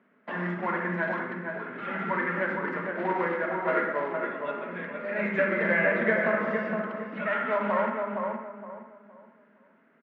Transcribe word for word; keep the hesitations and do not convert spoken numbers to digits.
Series point of contention. Series point of contention. It's a four-way democratic vote. As you guys start, you guys go home, go home.